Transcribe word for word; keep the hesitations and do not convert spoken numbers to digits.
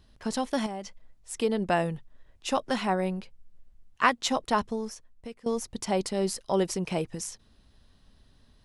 Cut off the head, skin and bone. Chop the herring. Add chopped apples, pickles, potatoes, olives and capers.